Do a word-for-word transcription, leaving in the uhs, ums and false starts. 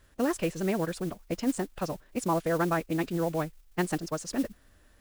The last case is a mail order swindle, a ten cent puzzle, a small affair run by a nineteen-year-old boy, and sentence was suspended.